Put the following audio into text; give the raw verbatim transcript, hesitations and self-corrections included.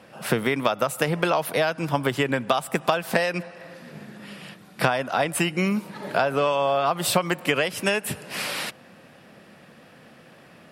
Für wen war das der Himmel auf Erden? Haben wir hier einen Basketball-Fan? Keinen einzigen. Also habe ich schon mit gerechnet.